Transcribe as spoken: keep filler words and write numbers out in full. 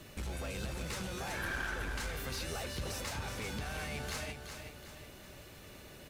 People ain't let me come to life. First you like, stop it, I ain't playing.